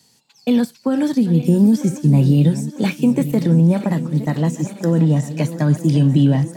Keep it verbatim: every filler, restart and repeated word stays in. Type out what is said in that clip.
En los pueblos ribereños y cienagueros, la gente se reunía para contar las historias que hasta hoy siguen vivas.